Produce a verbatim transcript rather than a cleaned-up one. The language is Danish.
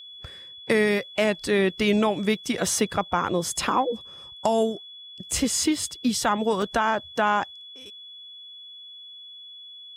øh, at øh, det er enormt vigtigt at sikre barnets tarv. Og til sidst i samrådet, der, der